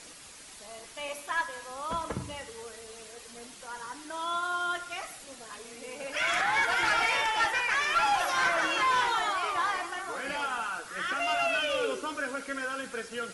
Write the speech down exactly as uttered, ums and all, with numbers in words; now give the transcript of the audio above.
certeza de dónde duermen todas las noches su baile. Buenas, ¿están mal hablando de los hombres o es que me da la impresión?